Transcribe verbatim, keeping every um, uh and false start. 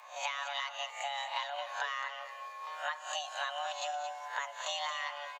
yang lagi ke Galungpang, masih menuju Pantilan.